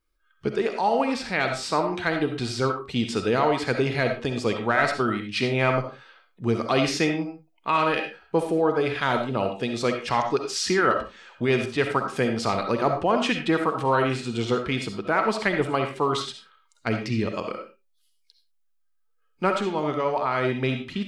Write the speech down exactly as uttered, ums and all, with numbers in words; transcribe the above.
But they always had some kind of dessert pizza. They always had, they had things like raspberry jam with icing on it before they had, you know, things like chocolate syrup with different things on it. Like a bunch of different varieties of dessert pizza. But that was kind of my first idea of it. Not too long ago, I made pizza.